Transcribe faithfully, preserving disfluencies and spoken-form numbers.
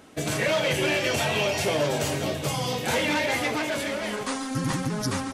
Quiero mi premio, Carloncho.